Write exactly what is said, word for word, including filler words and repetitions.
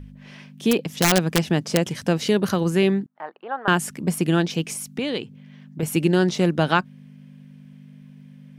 כי אפשר לבקש מהצ'אט לכתוב שיר בחרוזים על אילון מאסק בסגנון שייקספירי, בסגנון של ברק